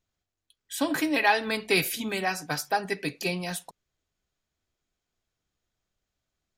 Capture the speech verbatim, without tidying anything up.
Son generalmente efímeras, bastante pequeñas,